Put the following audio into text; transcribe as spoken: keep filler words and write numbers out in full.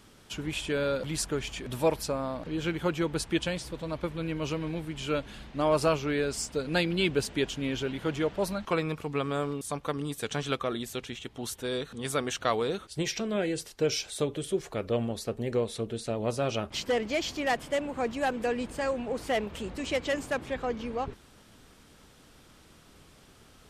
Oczywiście bliskość dworca, jeżeli chodzi o bezpieczeństwo, to na pewno nie możemy mówić, że na Łazarzu jest najmniej bezpiecznie, jeżeli chodzi o Poznań. Kolejnym problemem są kamienice. Część lokali jest oczywiście pustych, niezamieszkałych. Zniszczona jest też sołtysówka, dom ostatniego sołtysa Łazarza. czterdzieści lat temu chodziłam do liceum ósemki. Tu się często przechodziło.